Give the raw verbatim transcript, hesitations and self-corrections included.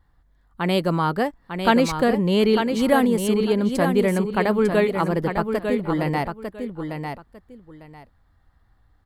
அநேகமாக கனிஷ்கர் நேரில் ஈரானிய சூரியனும் சந்திரனும் கடவுள்கள் அவரது பக்கத்தில் உள்ளனர்.